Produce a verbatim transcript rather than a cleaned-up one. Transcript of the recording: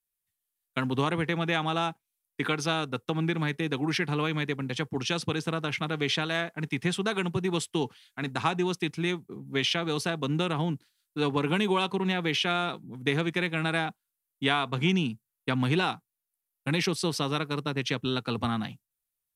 कारण बुधवार पेठेमध्ये आम्हाला तिकडचा दत्त मंदिर माहिती आहे, दगडूशेठ हलवाई माहिती आहे, पण त्याच्या पुढच्याच परिसरात असणारं वेश्यालय आणि तिथे सुद्धा गणपती बसतो आणि दहा दिवस तिथले वेश्या व्यवसाय बंद राहून वर्गणी गोळा करून या वेश्या देहविक्रय करणाऱ्या या भगिनी, या महिला गणेशोत्सव साजरा करतात याची आपल्याला कल्पना नाही.